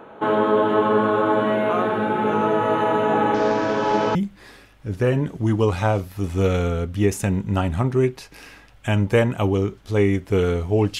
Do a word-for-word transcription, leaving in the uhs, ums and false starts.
Then we will have the B S N nine hundred, and then I will play the whole